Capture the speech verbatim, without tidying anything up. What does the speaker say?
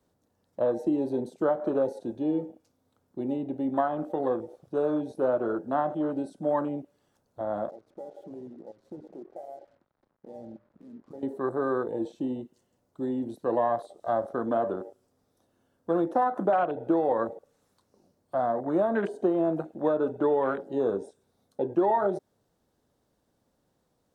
as he has instructed us to do. We need to be mindful of those that are not here this morning, uh, especially uh, Sister Pat, and, and pray for her as she grieves the loss of her mother. When we talk about a door, uh, we understand what a door is. A door is